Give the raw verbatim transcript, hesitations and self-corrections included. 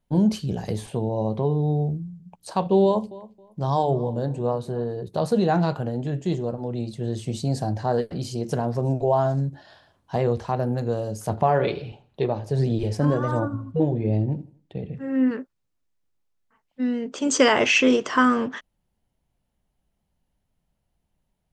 总体来说都差不多。然后我们主要是到斯里兰卡，可能就最主要的目的就是去欣赏它的一些自然风光，还有它的那个 safari，对吧？就是野生的那种哦，动物园。对对。嗯嗯，听起来是一趟